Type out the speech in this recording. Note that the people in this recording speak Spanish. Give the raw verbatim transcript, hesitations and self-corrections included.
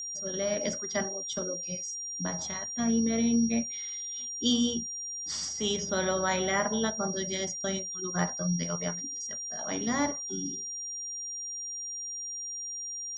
suele escuchar mucho lo que es bachata y merengue y sí suelo bailarla cuando ya estoy en un lugar donde obviamente se pueda bailar y